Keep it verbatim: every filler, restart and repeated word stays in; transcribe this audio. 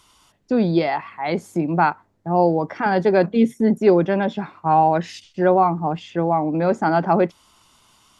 就也还行吧。然后我看了这个第四季，我真的是好失望好失望，我没有想到他会